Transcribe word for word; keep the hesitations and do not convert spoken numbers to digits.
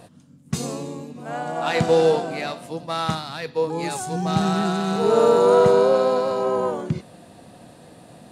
아이봉 야부마 아이봉 야부마